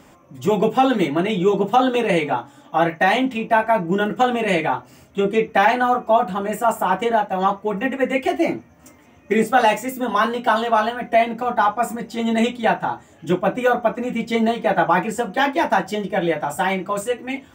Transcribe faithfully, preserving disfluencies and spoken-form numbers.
जोगफल में माने योगफल में रहेगा और tan थीटा का गुणनफल में रहेगा, क्योंकि tan और cot हमेशा साथ ही रहता है। वहां कोऑर्डिनेट में देखे थे प्रिंसिपल एक्सिस में मान निकालने वाले में tan cot आपस में चेंज नहीं किया था, जो पति और पत्नी थी चेंज नहीं किया था, बाकी सब क्या क्या था चेंज कर लिया था साइन कोसेक में